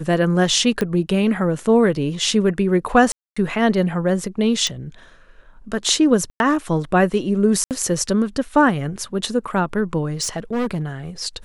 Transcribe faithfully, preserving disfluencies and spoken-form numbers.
that unless she could regain her authority, she would be requested to hand in her resignation. But she was baffled by the elusive system of defiance which the Cropper boys had organized.